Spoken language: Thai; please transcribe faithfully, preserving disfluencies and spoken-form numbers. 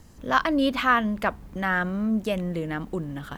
แล้วอันนี้ทานกับน้ำเย็นหรือน้ำอุ่นนะคะ